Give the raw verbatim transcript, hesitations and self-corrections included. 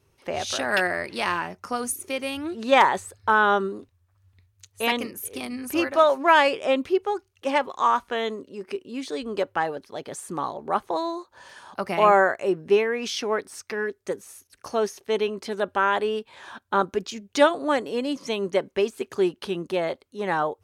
fabric. Sure, yeah, close fitting. Yes, um, second and skin. Sort people, of. Right, and people have often you could usually you can get by with like a small ruffle, okay, or a very short skirt that's close fitting to the body, um, but you don't want anything that basically can get, you know,